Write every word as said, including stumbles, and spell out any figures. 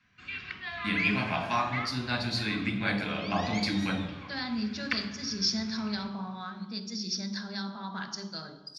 也没办法发工资，那就是另外一个劳动纠纷。对啊，你就得自己先掏腰包啊，你得自己先掏腰包把这个